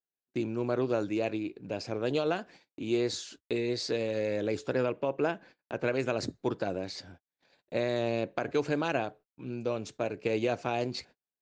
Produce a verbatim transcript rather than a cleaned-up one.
l'últim número del diari de Cerdanyola i és, és eh, la història del poble a través de les portades. Eh, per què ho fem ara? Doncs perquè ja fa anys